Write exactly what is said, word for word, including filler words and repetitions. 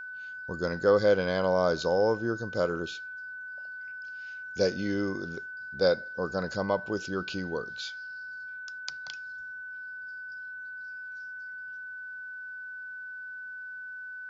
We're going to go ahead and analyze all of your competitors that you that are going to come up with your keywords.